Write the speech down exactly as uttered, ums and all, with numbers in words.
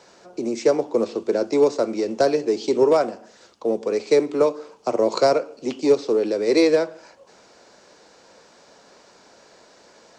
Iniciamos con los operativos ambientales de higiene urbana, como por ejemplo arrojar líquidos sobre la vereda,